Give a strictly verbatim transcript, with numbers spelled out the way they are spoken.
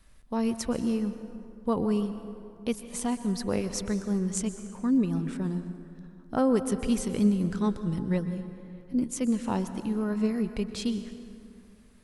Why, it's what you, what we, it's the Sackham's way of sprinkling the sacred cornmeal in front of. Oh, it's a piece of Indian compliment, really, and it signifies that you are a very big chief.